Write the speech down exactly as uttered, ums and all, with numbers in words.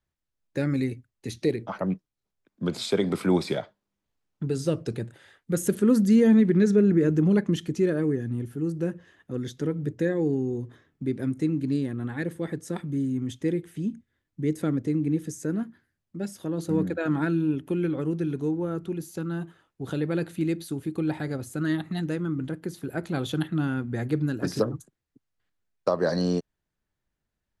تعمل ايه؟ تشترك. احنا بتشترك بفلوس يعني. بالظبط كده. بس الفلوس دي يعني بالنسبة اللي بيقدمه لك مش كتيرة قوي، يعني الفلوس ده او الاشتراك بتاعه بيبقى ميتين جنيه. يعني انا عارف واحد صاحبي مشترك فيه بيدفع ميتين جنيه في السنة، بس خلاص هو مم. كده معاه ال- كل العروض اللي جوه طول السنة. وخلي بالك فيه لبس وفيه كل حاجة، بس انا يعني احنا دايما بنركز في الاكل علشان احنا بيعجبنا الاكل بالظبط. ده. طب يعني